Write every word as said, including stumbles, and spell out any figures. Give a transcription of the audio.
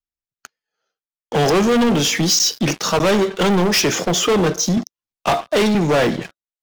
En revenant de Suisse, il travaille un an chez François Maty à Aywaille.